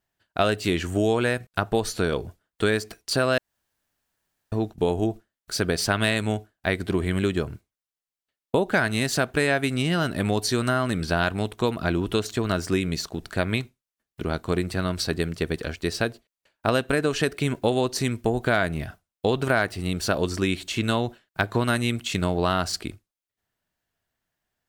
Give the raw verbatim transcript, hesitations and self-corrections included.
ale tiež vôle a postojov, to jest celého k Bohu, k sebe samému aj k druhým ľuďom. Pokánie sa prejaví nielen emocionálnym zármutkom a ľútosťou nad zlými skutkami, druhá Korinťanom sedem, deväť až desať, ale predovšetkým ovocím pokánia, odvrátením sa od zlých činov a konaním činov lásky.